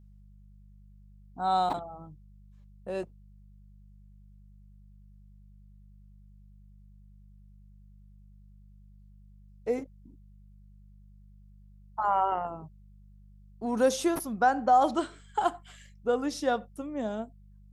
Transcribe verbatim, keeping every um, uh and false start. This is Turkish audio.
Aa, evet. E, aa, uğraşıyorsun. Ben daldım. Dalış yaptım ya.